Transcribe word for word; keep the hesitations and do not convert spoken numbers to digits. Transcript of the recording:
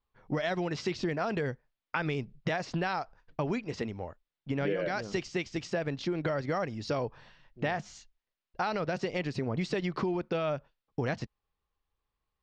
where everyone is six three and under, I mean, that's not a weakness anymore. You know, yeah, you don't got yeah. six six, six seven shooting guards guarding you. So that's, I don't know, that's an interesting one. You said you cool with the, oh, that's a